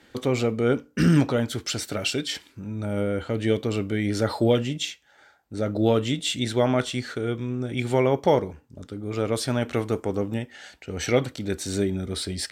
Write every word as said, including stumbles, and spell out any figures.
o to, żeby Ukraińców przestraszyć. Chodzi o to, żeby ich zachłodzić, zagłodzić i złamać ich, ich wolę oporu. Dlatego, że Rosja najprawdopodobniej, czy ośrodki decyzyjne rosyjskie,